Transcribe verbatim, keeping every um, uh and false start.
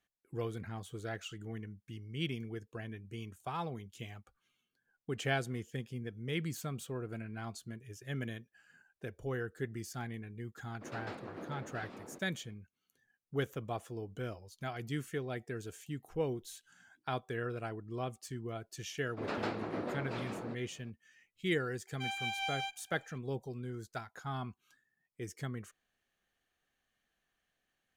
Rosenhaus was actually going to be meeting with Brandon Beane following camp, which has me thinking that maybe some sort of an announcement is imminent that Poyer could be signing a new contract or a contract extension with the Buffalo Bills. Now, I do feel like there's a few quotes out there that I would love to uh, to share with you. And kind of the information here is coming from Spe- spectrum local news dot com is coming from